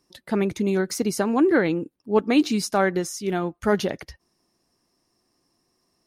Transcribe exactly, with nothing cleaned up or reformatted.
coming to New York City. So I'm wondering, what made you start this, you know, project?